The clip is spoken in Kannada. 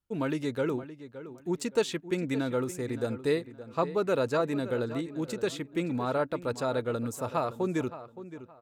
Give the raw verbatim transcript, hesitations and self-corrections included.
ಮಳಿಗೆಗಳು ಉಚಿತ ಶಿಪ್ಪಿಂಗ್ ದಿನಗಳು ಸೇರಿದಂತೆ ಹಬ್ಬದ ರಜಾದಿನಗಳಲ್ಲಿ ಉಚಿತ ಶಿಪ್ಪಿಂಗ್ ಮಾರಾಟ ಪ್ರಚಾರಗಳನ್ನು ಸಹ ಹೊಂದಿರುತ್ತವೆ.